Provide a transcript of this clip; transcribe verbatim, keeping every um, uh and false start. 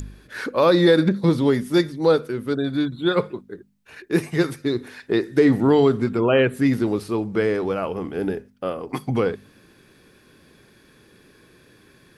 All you had to do was wait six months and finish this show. Because it, it, they ruined it. The last season was so bad without him in it. Um, but